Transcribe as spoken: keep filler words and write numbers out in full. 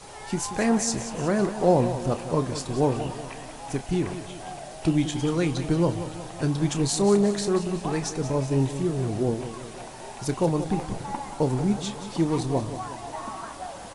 His fancy ran on that august world, the peerage, to which the lady belonged, and which was so inexorably placed above the inferior world, the common people, of which he was one.